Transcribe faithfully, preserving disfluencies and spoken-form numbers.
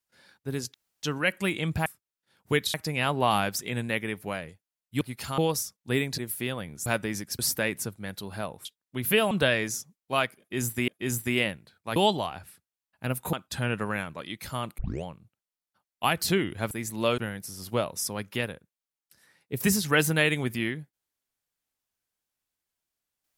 that is directly impacting which impacting our lives in a negative way. You can't, of course, leading to feelings, have these states of mental health. We feel some days like is the is the end, like your life, and of course, turn it around. Like you can't go on. I too have these low experiences as well, so I get it. If this is resonating with you,